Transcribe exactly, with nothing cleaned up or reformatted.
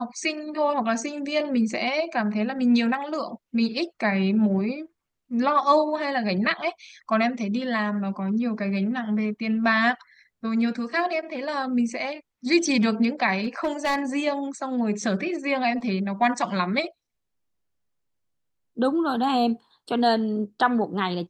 học sinh thôi hoặc là sinh viên mình sẽ cảm thấy là mình nhiều năng lượng, mình ít cái mối lo âu hay là gánh nặng ấy. Còn em thấy đi làm mà có nhiều cái gánh nặng về tiền bạc rồi nhiều thứ khác thì em thấy là mình sẽ duy trì được những cái không gian riêng xong rồi sở thích riêng, em thấy nó quan trọng lắm ấy. Đúng rồi đó em. Cho nên trong một ngày là